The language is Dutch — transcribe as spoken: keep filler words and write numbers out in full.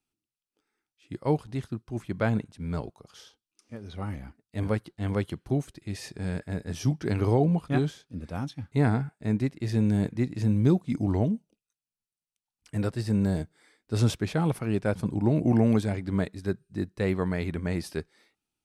Als je je ogen dicht doet, proef je bijna iets melkigs. Ja, dat is waar, ja. En, ja. Wat, je, en wat je proeft is uh, uh, zoet en romig ja, dus. Inderdaad, ja. Ja, en dit is een, uh, dit is een Milky Oolong. En dat is een, uh, dat is een speciale variëteit van oolong. Oolong is eigenlijk de, me- is de, de thee waarmee je de meeste